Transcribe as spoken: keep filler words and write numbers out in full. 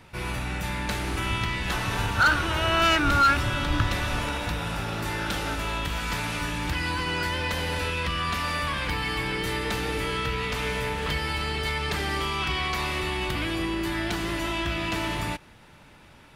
Oh, hey, Morrison.